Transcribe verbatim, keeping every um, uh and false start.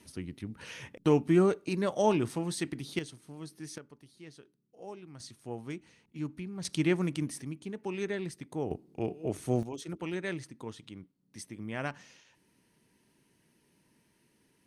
στο YouTube, το οποίο είναι όλοι, ο φόβος της επιτυχίας, ο φόβος της αποτυχίας, όλοι μας οι φόβοι οι οποίοι μας κυριεύουν εκείνη τη στιγμή και είναι πολύ ρεαλιστικό. Ο, ο φόβος είναι πολύ ρεαλιστικός εκείνη τη στιγμή, άρα